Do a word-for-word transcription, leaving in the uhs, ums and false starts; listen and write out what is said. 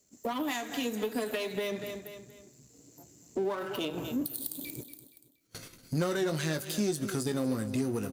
don't have kids because they've been working. No, they don't have kids because they don't want to deal with a